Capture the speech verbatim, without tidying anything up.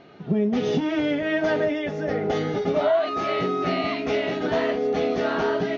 When you hear, let me hear you sing. Voices singing, let's be jolly.